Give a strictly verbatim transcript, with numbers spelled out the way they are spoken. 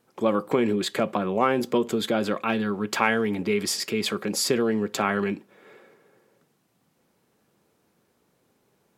Glover Quinn, who was cut by the Lions. Both those guys are either retiring in Davis's case or considering retirement.